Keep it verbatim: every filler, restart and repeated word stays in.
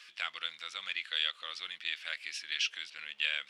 táborod, mint az amerikaiakkal az olimpiai felkészülés közben ugye